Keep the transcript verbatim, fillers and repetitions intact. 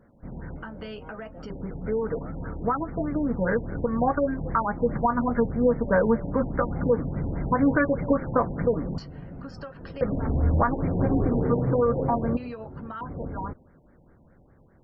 And they erected this building. One of the leaders, the modern artist one hundred years ago, was Gustav Klimt. Have you heard of Gustav Klimt? Gustav Klimt. One of his paintings was sold on the New York market last